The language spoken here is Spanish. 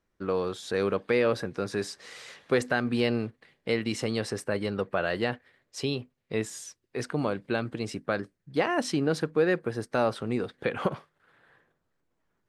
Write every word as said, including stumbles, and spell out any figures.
los europeos, entonces pues también el diseño se está yendo para allá. Sí, es, es como el plan principal. Ya si no se puede, pues Estados Unidos, pero